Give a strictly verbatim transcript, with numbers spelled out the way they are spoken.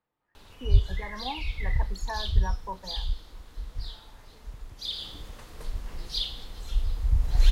qui est également la capitale de la province.